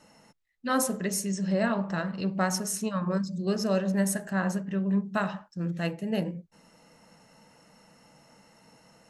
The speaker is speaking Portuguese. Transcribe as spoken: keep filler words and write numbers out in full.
Nossa, eu preciso real, tá? Eu passo assim, ó, umas duas horas nessa casa para eu limpar. Tu não tá entendendo?